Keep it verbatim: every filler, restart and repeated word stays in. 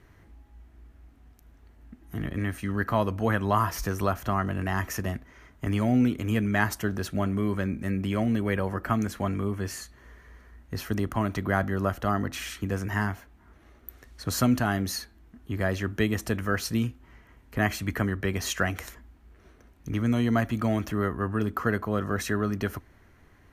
And, and if you recall, the boy had lost his left arm in an accident, and the only and he had mastered this one move, and, and the only way to overcome this one move is is for the opponent to grab your left arm, which he doesn't have. So sometimes, you guys, your biggest adversity can actually become your biggest strength. And even though you might be going through a, a really critical adversity, a really difficult